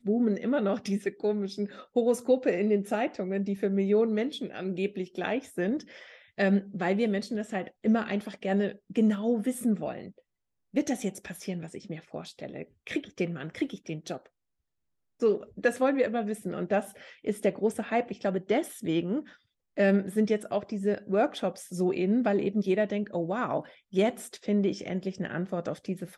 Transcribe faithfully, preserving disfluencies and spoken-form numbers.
boomen immer noch diese komischen Horoskope in den Zeitungen, die für Millionen Menschen angeblich gleich sind, ähm, weil wir Menschen das halt immer einfach gerne genau wissen wollen. Wird das jetzt passieren, was ich mir vorstelle? Kriege ich den Mann? Kriege ich den Job? So, das wollen wir immer wissen und das ist der große Hype. Ich glaube, deswegen ähm, sind jetzt auch diese Workshops so in, weil eben jeder denkt, oh wow, jetzt finde ich endlich eine Antwort auf diese